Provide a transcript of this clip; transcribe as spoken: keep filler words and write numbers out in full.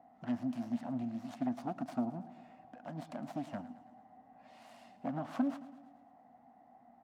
Oder sind die sich, haben die sich wieder zurückgezogen? Bin mir nicht ganz sicher. Wir haben noch fünf